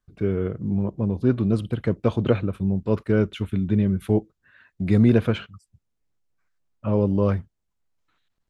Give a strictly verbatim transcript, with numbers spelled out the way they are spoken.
بت- مناطيد، والناس بتركب تاخد رحلة في المنطاد كده تشوف الدنيا من فوق. جميلة فشخ. اه والله.